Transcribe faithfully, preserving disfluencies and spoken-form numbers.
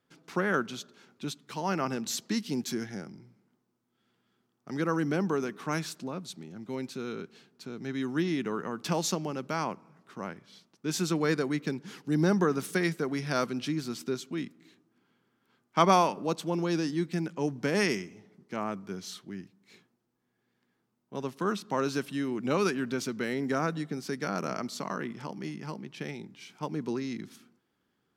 Prayer, just, just calling on him, speaking to him. I'm going to remember that Christ loves me. I'm going to, to maybe read or, or tell someone about Christ. This is a way that we can remember the faith that we have in Jesus this week. How about what's one way that you can obey God this week? Well, the first part is if you know that you're disobeying God, you can say, God, I'm sorry. Help me, help me change. Help me believe.